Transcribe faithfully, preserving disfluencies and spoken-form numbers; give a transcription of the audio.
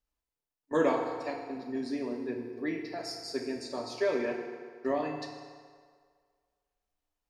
Murdoch captained New Zealand in three tests against Australia, drawing two.